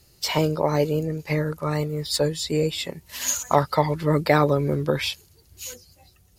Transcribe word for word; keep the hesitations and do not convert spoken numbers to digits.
Hang Gliding and Paragliding Association are called Rogallo members.